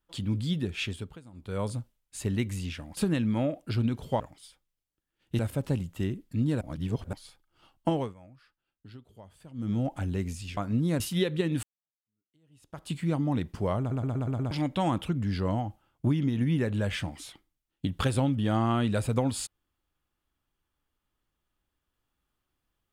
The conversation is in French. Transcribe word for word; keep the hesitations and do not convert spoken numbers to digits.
qui nous guide chez The Presenters, c'est l'exigence. Personnellement, je ne crois pas à la fatalité ni à la divorce. En revanche, je crois fermement à l'exigence. Ni à... S'il y a bien une femme qui hérisse particulièrement les poils, là, là, là, là, là, j'entends un truc du genre « Oui, mais lui, il a de la chance. Il présente bien, il a ça dans le sang. »